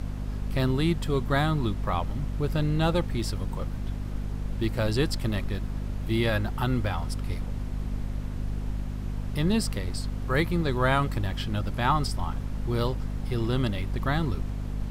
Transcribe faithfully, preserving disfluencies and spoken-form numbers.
can lead to a ground loop problem with another piece of equipment because it's connected via an unbalanced cable. In this case, breaking the ground connection of the balance line will eliminate the ground loop.